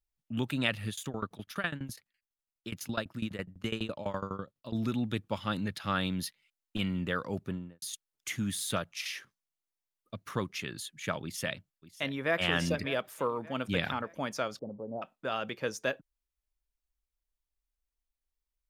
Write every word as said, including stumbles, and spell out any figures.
looking at historical trends, it's likely that they are a little bit behind the times in their openness to such approaches, shall we say. And you've actually and, set me up for one of the yeah. counterpoints I was going to bring up, uh, because that